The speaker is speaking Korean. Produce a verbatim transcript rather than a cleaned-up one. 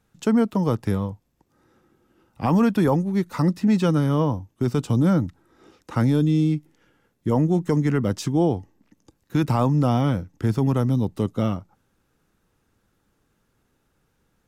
점이었던 것 같아요. 아무래도 영국이 강팀이잖아요. 그래서 저는 당연히 영국 경기를 마치고 그 다음 날 배송을 하면 어떨까.